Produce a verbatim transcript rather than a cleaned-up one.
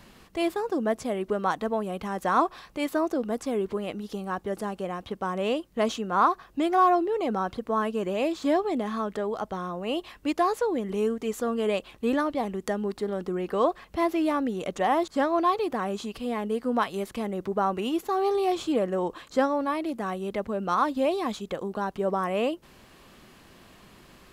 တေဆောင်သူမက်ချယ်ရီပွင့်မှာဓာတ်ပုံရိုက်ထားကြောင်းတေဆောင်သူမက်ချယ်ရီပွင့်ရဲ့မိခင်ကပြောကြားခဲ့တာဖြစ်ပါတယ်။လက်ရှိမှာမင်္ဂလာတော်မြို့နယ်မှာဖြစ်ပွားခဲ့တဲ့ရဲဝင်တဲ့ဟောက်တအုပ်အပါအဝင်မိသားစုဝင်လေးဦးတေဆုံးခဲ့တဲ့လေးလောင်းပြိုင်လူတက်မှုကျွလွန်သူတွေကိုဖမ်းဆီးရမိအတွက်ရန်ကုန်တိုင်းဒေသရဲ့ရှိခရိုင်လေးခုမှရဲစခန်းတွေပူးပေါင်းပြီးဆောင်ရွက်လျက်ရှိတယ်လို့ရန်ကုန်တိုင်းဒေသရဲတပ်ဖွဲ့မှရဲအရာရှိတအုပ်ကပြောပါတယ်။